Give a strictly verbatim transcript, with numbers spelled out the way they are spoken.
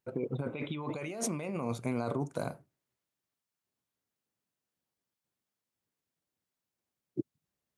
O sea, te equivocarías menos en la ruta.